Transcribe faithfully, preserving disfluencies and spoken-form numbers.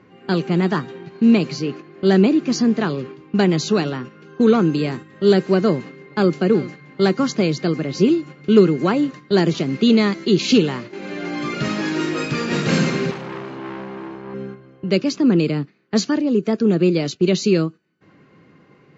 el Canadà, Mèxic, l'Amèrica Central, Veneçuela, Colòmbia, l'Equador, el Perú, la costa est del Brasil, l'Uruguai, l'Argentina i Xile. D'aquesta manera es fa realitat una vella aspiració